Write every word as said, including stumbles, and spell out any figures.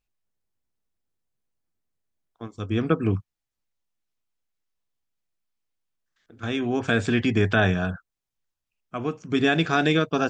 कौन सा, बीएमडब्ल्यू? भाई वो फैसिलिटी देता है यार। अब वो बिरयानी खाने के बाद पता